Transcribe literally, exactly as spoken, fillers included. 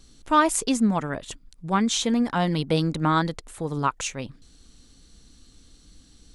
Price is moderate, one shilling only being demanded for the luxury.